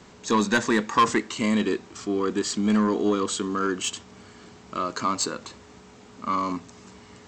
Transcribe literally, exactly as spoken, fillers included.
So it's definitely a perfect candidate for this mineral oil submerged uh, concept. Um,